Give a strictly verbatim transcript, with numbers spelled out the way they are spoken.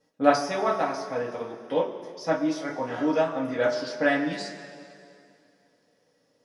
La seva tasca de traductor s'ha vist reconeguda amb diversos premis.